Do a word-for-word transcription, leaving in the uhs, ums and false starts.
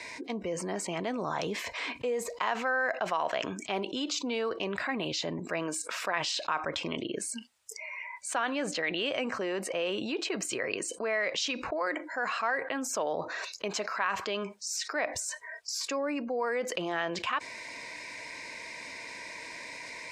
in business and in life is ever evolving, and each new incarnation brings fresh opportunities. Sonia's journey includes a YouTube series where she poured her heart and soul into crafting scripts, storyboards, and cap-